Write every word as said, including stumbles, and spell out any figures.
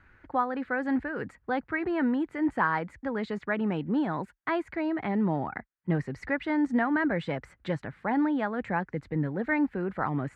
quality frozen foods like premium meats and sides, delicious ready-made meals, ice cream, and more. No subscriptions, no memberships, just a friendly yellow truck that's been delivering food for almost